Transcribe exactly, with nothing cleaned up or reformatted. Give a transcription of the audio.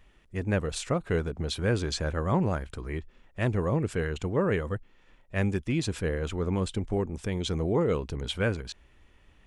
It never struck her that Miss Vezzis had her own life to lead and her own affairs to worry over, and that these affairs were the most important things in the world to Miss Vezzis.